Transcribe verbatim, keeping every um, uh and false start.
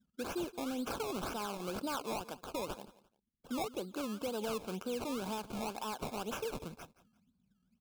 You see, an insane asylum is not like a prison. To make a good getaway from prison, you have to have outside assistance.